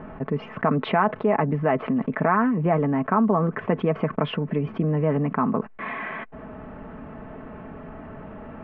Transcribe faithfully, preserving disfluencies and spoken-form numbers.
То есть из Камчатки обязательно икра, вяленая камбала. Ну, кстати, я всех прошу привезти именно вяленые камбалы.